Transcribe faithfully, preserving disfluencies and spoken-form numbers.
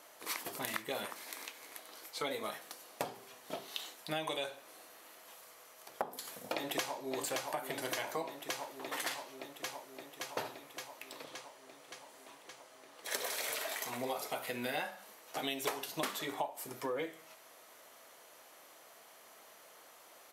There you go. So anyway, now I'm going to empty the hot water back into the kettle. Empty hot water, empty hot water, empty hot water, empty hot water, empty hot water, empty hot water. And while that's back in there, that means the water's not too hot for the brew.